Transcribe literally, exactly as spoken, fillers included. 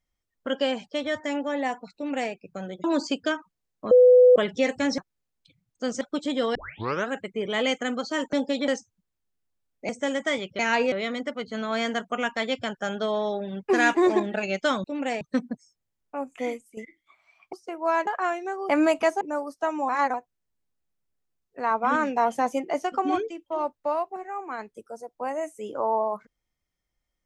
Porque es que yo tengo la costumbre de que cuando yo música o cualquier canción, entonces escucho yo voy a repetir la letra en voz alta, aunque yo es- este es el detalle, que hay, obviamente, pues yo no voy a andar por la calle cantando un trap o un reggaetón. Costumbre. Ok, sí. Pues igual, a mí me gusta, en mi casa me gusta mojar la banda, o sea, si- eso es como Ujú. tipo pop romántico, se puede decir, o